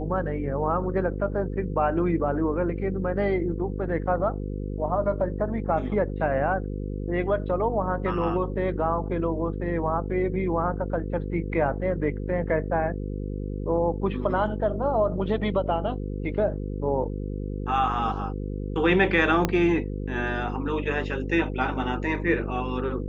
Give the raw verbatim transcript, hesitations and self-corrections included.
घूमा नहीं है वहाँ। मुझे लगता था सिर्फ बालू ही बालू होगा, लेकिन मैंने यूट्यूब पे देखा था वहाँ का कल्चर भी काफी हम्म, अच्छा है यार। तो एक बार चलो वहाँ के लोगों हाँ से, गांव के लोगों से, वहाँ पे भी वहाँ का कल्चर सीख के आते हैं, देखते हैं कैसा है। तो कुछ प्लान हम्म, करना और मुझे भी बताना, ठीक है तो। हाँ हाँ हाँ। तो वही मैं कह रहा हूँ कि अ, हम लोग जो है चलते हैं, प्लान बनाते हैं फिर, और